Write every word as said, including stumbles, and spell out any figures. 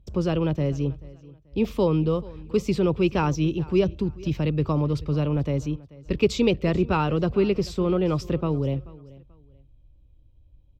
sposare una tesi. In fondo, questi sono quei casi in cui a tutti farebbe comodo sposare una tesi, perché ci mette al riparo da quelle che sono le nostre paure.